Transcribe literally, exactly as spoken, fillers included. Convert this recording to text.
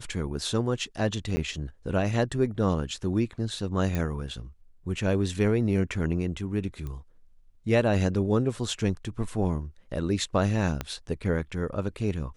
left her with so much agitation that I had to acknowledge the weakness of my heroism, which I was very near turning into ridicule. Yet I had the wonderful strength to perform, at least by halves, the character of a Cato.